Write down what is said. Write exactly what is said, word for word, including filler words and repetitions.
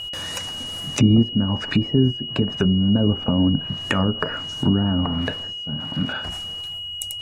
These mouthpieces give the mellophone a dark, round sound.